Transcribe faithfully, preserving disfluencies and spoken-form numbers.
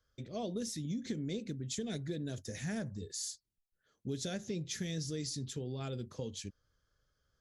like, oh, listen, you can make it, but you're not good enough to have this, which I think translates into a lot of the culture.